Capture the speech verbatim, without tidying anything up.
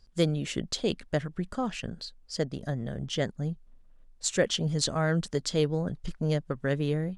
"Then you should take better precautions," said the unknown gently, stretching his arm to the table and picking up a breviary.